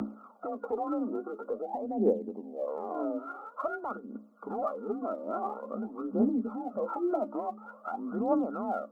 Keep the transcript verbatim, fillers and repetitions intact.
그러는 그 할 말이 아니거든요. 한 말이 들어와 있는 거예요. 근데 문제는 한 말도 안 들어오면은